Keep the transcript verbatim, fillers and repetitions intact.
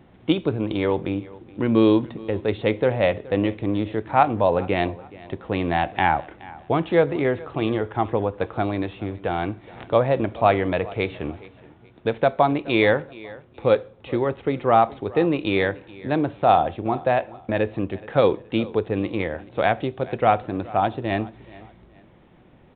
deep within the ear will be removed as they shake their head. Then you can use your cotton ball again to clean that out. Once you have the ears clean, you're comfortable with the cleanliness you've done, go ahead and apply your medication. Lift up on the ear, put two or three drops within the ear, and then massage. You want that medicine to coat deep within the ear. So after you put the drops in, massage it in.